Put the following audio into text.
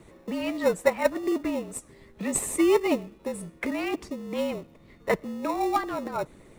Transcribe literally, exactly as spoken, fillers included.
the angels, the heavenly beings, receiving this great name that no one on earth,